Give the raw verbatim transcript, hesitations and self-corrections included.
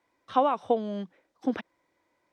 เขาอะคง คง พ